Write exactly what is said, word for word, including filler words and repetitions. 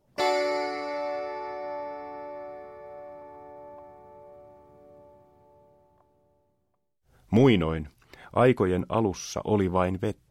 Muinoin, aikojen alussa oli vain vettä.